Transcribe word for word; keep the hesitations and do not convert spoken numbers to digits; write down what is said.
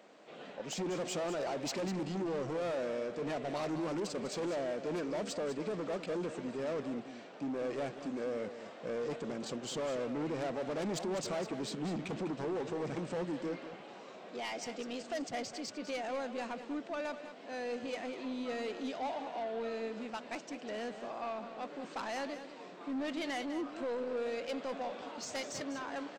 Og du siger netop, Søren, at vi skal lige med dine ord høre den her, hvor meget du nu har lyst til at fortælle af den her love story. Det kan man godt kalde det, fordi det er jo din, din, ja, din øh, ægtemand, som du så øh, mødte her. Hvordan i store træk, hvis vi kan putte på ord på, hvordan foregik det? Ja, altså det mest fantastiske, det er jo, at vi har haft guldbryllup øh, her i, øh, i år, og øh, vi var rigtig glade for at, at kunne fejre det. Vi mødte hinanden på øh, Emdrup Statsseminarium,